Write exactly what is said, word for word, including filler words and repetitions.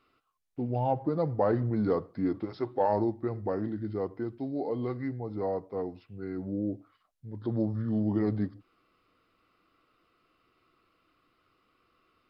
तो वहां पे ना बाइक मिल जाती है, तो ऐसे पहाड़ों पे हम बाइक लेके जाते हैं तो वो अलग ही मजा आता है उसमें। वो मतलब वो व्यू वगैरह दिख